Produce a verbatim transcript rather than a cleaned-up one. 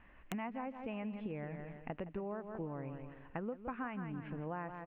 And as I stand here at the door of glory, I look behind me for the last